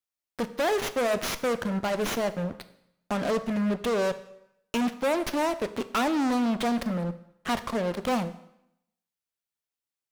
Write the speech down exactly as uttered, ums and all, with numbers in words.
The first words spoken by the servant, on opening the door, informed her that the unknown gentleman had called again.